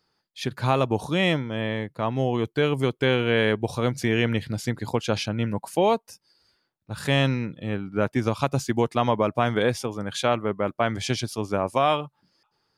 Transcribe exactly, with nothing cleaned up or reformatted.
של קהל הבוחרים, כאמור יותר ויותר בוחרים צעירים נכנסים ככל שהשנים נוקפות, לכן לדעתי זו אחת הסיבות למה ב-אלפיים ועשר זה נכשל וב-אלפיים ושש עשרה זה עבר,